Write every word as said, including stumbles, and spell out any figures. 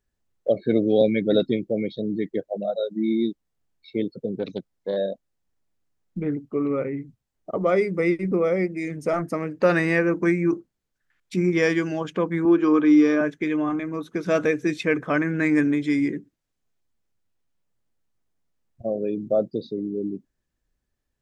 और फिर वो हमें गलत इंफॉर्मेशन दे के हमारा भी खेल खत्म कर सकता है। बिल्कुल भाई। अब भाई वही तो है कि इंसान समझता नहीं है, अगर कोई यू- चीज है जो मोस्ट ऑफ यूज हो रही है आज के जमाने में, उसके साथ ऐसी छेड़खानी नहीं करनी चाहिए। हाँ भाई, बात तो सही बोली।